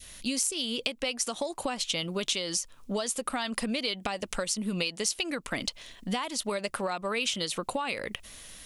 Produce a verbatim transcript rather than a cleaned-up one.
You see, it begs the whole question, which is, was the crime committed by the person who made this fingerprint? That is where the corroboration is required.